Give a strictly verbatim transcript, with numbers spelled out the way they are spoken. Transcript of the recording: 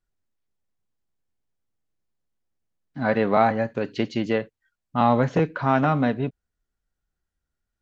अरे वाह, यह तो अच्छी चीज है। हाँ, वैसे खाना मैं भी